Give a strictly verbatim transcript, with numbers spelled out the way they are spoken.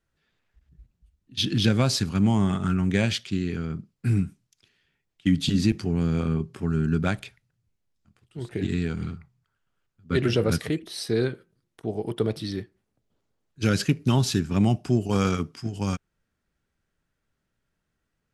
Java, c'est vraiment un, un langage qui est, euh, qui est utilisé pour, euh, pour le, le back, pour tout ce Ok. qui est euh, Et back- le back- JavaScript, c'est pour automatiser. JavaScript, non, c'est vraiment pour, euh, pour, euh,